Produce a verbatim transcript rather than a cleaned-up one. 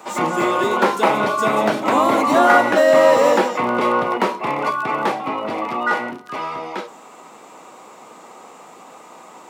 Sourire et tintin endiablé.